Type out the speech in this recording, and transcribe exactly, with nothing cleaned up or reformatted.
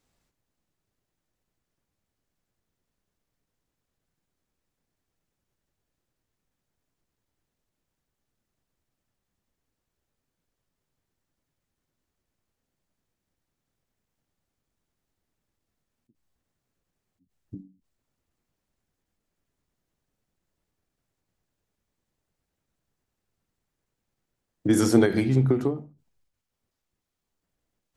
Wie ist es in der griechischen Kultur?